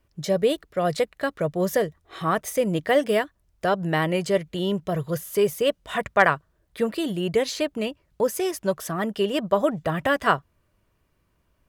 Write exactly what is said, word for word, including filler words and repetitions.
जब एक प्रोजेक्ट का प्रपोज़ल हाथ से निकल गया तब मैनेजर टीम पर गुस्से से फट पड़ा क्योंकि लीडरशिप ने उसे इस नुकसान के लिए बहुत डांटा था।